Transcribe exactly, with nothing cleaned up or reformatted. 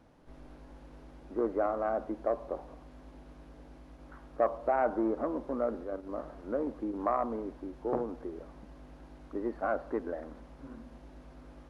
जो जानाति तत्व सत्ता देहम पुनर्जन्म नहीं थी मामी थी कौन थे, दिस इज संस्कृत लैंग्वेज।